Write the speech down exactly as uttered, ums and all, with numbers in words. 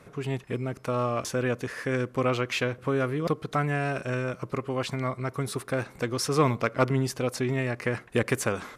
Później jednak ta seria tych porażek się pojawiła. To pytanie a propos właśnie na, na końcówkę tego sezonu, tak administracyjnie, jakie, jakie cele?